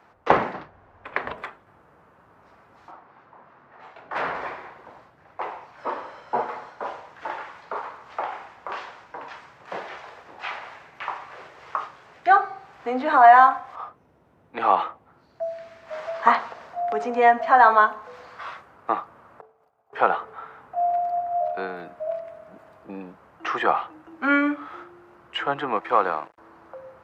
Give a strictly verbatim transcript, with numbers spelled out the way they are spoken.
哟，邻居好呀！你好。嗨，我今天漂亮吗？啊，漂亮。嗯、呃，嗯，出去啊？嗯。穿这么漂亮，